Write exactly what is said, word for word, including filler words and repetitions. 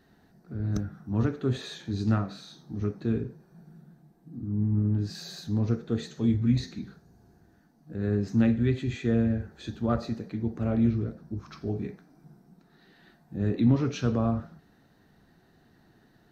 Może ktoś z nas, może Ty, może ktoś z Twoich bliskich znajdujecie się w sytuacji takiego paraliżu jak ów człowiek. I może trzeba